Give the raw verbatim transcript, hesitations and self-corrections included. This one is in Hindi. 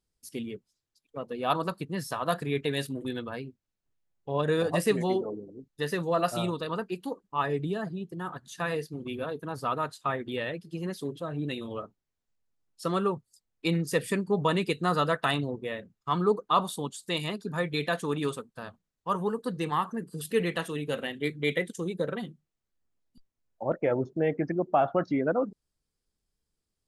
इसके लिए बात है यार, मतलब कितने ज्यादा क्रिएटिव है इस मूवी में भाई। और जैसे वो जैसे वो वाला सीन होता है, मतलब एक तो आइडिया ही इतना अच्छा है इस मूवी का, इतना ज्यादा अच्छा आइडिया है कि किसी ने सोचा ही नहीं होगा। समझ लो इंसेप्शन को बने कितना ज्यादा टाइम हो गया है, हम लोग अब सोचते हैं कि भाई डेटा चोरी हो सकता है, और वो लोग तो दिमाग में घुस के डेटा चोरी कर रहे हैं, डे, डेटा ही तो चोरी कर रहे हैं। और क्या, उसमें किसी को पासवर्ड चाहिए था ना,